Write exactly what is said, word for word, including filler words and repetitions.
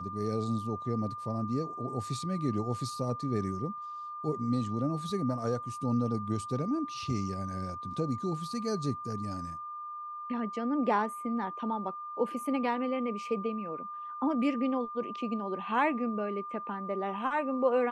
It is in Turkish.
ve yazınızı okuyamadık falan diye ofisime geliyor. Ofis saati veriyorum. O mecburen ofise gel. Ben ayaküstü onlara gösteremem ki şeyi yani hayatım. Tabii ki ofise gelecekler yani. Ya canım gelsinler. Tamam bak ofisine gelmelerine bir şey demiyorum. Ama bir gün olur, iki gün olur. Her gün böyle tependeler. Her gün bu öğren